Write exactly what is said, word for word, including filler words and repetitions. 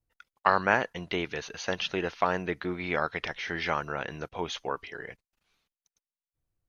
Armat and Davis essentially defined the Googie architecture genre in the post-war period.